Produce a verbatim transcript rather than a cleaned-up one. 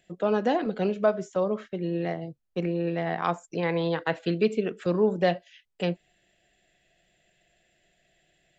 البرتقانة ده ما كانوش بقى بيصوروا في ال في العص يعني في البيت ال- في الروف ده. كان